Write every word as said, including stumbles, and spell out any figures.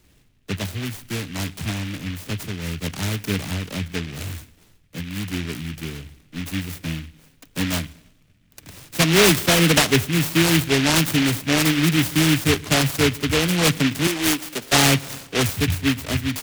that the Holy Spirit might come in such a way that I get out of the way and you do what you do. In Jesus' name, amen. So I'm really excited about this new series we're launching this morning. We do series here at Crossroads to go anywhere from three weeks to five or six weeks as we